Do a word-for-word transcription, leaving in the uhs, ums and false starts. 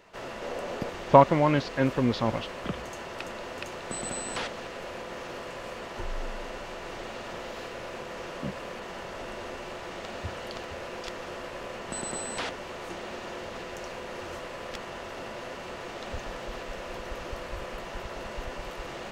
Falcon one is in from the southwest.